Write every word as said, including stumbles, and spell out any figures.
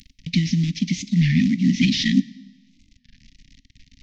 It is a multidisciplinary organization.